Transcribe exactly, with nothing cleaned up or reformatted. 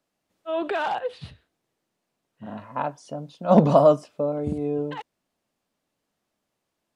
Oh gosh. I have some snowballs for you.